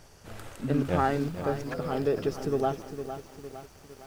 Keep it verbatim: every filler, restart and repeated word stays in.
in the pine that's behind it, just to the left.